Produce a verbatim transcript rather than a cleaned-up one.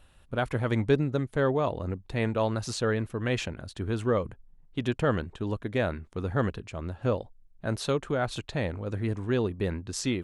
but after having bidden them farewell and obtained all necessary information as to his road, he determined to look again for the hermitage on the hill, and so to ascertain whether he had really been deceived.